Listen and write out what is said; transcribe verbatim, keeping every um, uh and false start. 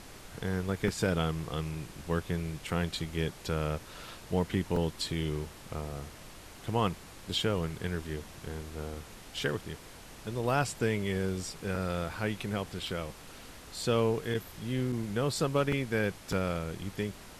And like I said, I'm I'm working, trying to get uh, more people to uh, come on the show and interview and uh, share with you. And the last thing is uh, how you can help the show. So if you know somebody that uh, you think